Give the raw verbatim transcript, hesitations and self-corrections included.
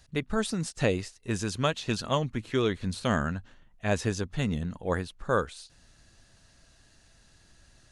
A person's taste is as much his own peculiar concern as his opinion or his purse.